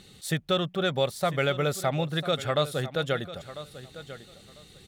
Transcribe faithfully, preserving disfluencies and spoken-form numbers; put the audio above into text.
ଶୀତ ଋତୁରେ ବର୍ଷା ବେଳେବେଳେ ସାମୁଦ୍ରିକ ଝଡ଼ ସହିତ ଜଡ଼ିତ ।